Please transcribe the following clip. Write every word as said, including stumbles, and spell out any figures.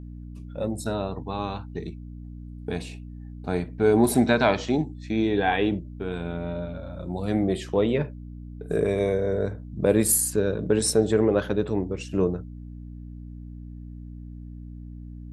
خمسة أربعة لإيه. ماشي. طيب موسم تلاتة وعشرين في لعيب آه، مهم شوية. آه، باريس آه، باريس سان جيرمان أخدته من برشلونة.